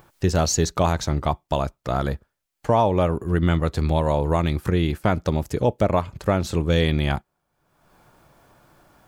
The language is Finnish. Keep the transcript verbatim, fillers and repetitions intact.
sisälsi siis kahdeksan kappaletta, eli Prowler, Remember Tomorrow, Running Free, Phantom of the Opera, Transylvania,